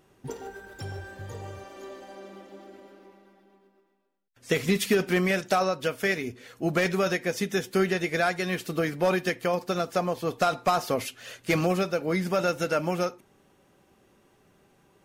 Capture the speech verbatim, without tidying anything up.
Техничкиот премиер Талат Џафери убедува дека сите сто илјади граѓани што до изборите ќе останат само со стар пасош, ќе можат да го извадат за да можат